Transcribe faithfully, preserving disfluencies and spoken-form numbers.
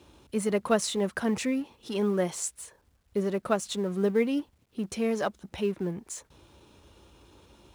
Is it a question of country? He enlists. Is it a question of liberty? He tears up the pavements.